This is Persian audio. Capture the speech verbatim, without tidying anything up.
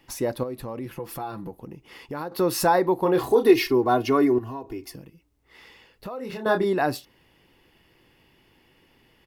شخصیت‌های تاریخ رو فهم بکنه یا حتی سعی بکنه خودش رو بر جای اونها بگذاره. تاریخ نبیل از